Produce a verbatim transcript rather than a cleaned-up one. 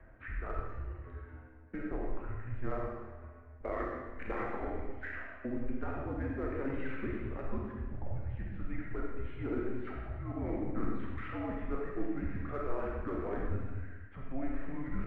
Ist doch praktisch, ja. Klar kommt. Und davon sind wir gleich sprechen. Ansonsten begrüße ich jetzt zunächst mal dich hier als Zuhörer oder Zuschauer, je nachdem auf welchem Kanal du dabei bist, zur neuen Folge des